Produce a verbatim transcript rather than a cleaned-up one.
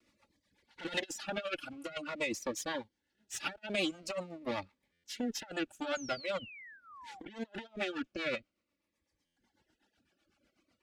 하나님의 사명을 감당함에 있어서 사람의 인정과 칭찬을 구한다면 우리는 어려움이 올 때